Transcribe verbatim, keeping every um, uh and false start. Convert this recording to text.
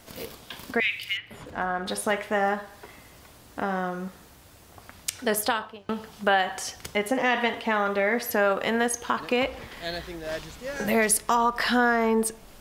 grandkids, um, just like the um, the stocking, but it's an advent calendar. So in this pocket, and I think that I just, yeah. there's all kinds